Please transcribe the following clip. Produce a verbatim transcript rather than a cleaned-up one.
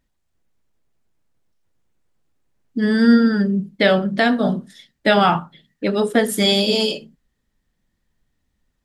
Hum, então tá bom. Então, ó, eu vou fazer.